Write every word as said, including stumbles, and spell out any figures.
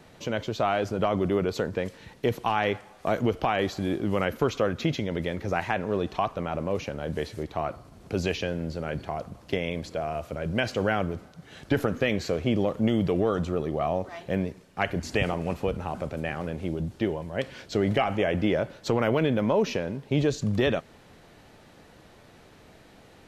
an exercise, and the dog would do it a certain thing. If I, uh, with Pi, I used to do, when I first started teaching him again, because I hadn't really taught them out of motion, I'd basically taught positions, and I'd taught game stuff, and I'd messed around with different things, so he le- knew the words really well, right. And I could stand on one foot and hop up and down, and he would do them, right? So he got the idea. So when I went into motion, he just did them.